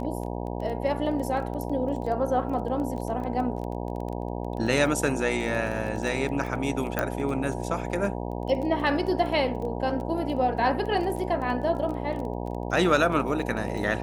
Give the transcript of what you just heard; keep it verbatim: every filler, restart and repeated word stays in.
في افلام لسعاد حسني ورشدي اباظة واحمد رمزي بصراحه جامده. اللي هي مثلا زي زي ابن حميد ومش عارف ايه والناس دي، صح كده؟ ابن حميد ده حلو، كان كوميدي برضه على فكره. الناس دي كانت عندها دراما حلو. ايوه لا ما انا بقول لك انا يعني